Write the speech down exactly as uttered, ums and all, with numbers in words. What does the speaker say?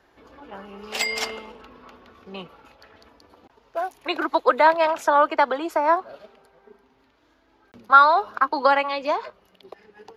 Yang ini. Nih. Ini kerupuk udang yang selalu kita beli, sayang. Mau aku goreng aja?